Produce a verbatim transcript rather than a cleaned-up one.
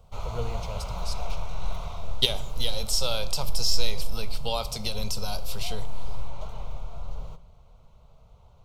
a really interesting discussion. Yeah, yeah, it's uh, tough to say. Like, we'll have to get into that for sure.